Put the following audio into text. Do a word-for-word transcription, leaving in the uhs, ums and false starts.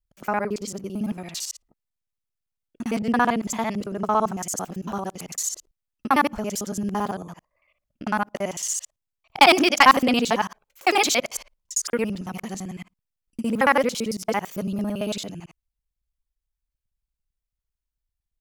far reaches the universe. I did not intend to involve myself in politics. My place was in battle, not this. End it, Athanasia! Finish it! Screamed my cousin. He'd rather choose death than humiliation.